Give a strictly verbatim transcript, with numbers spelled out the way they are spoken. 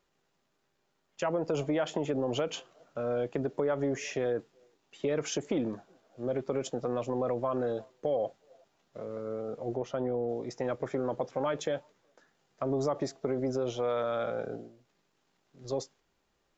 Chciałbym też wyjaśnić jedną rzecz. Kiedy pojawił się pierwszy film merytoryczny, ten nasz numerowany po ogłoszeniu istnienia profilu na Patronite, tam był zapis, który widzę, że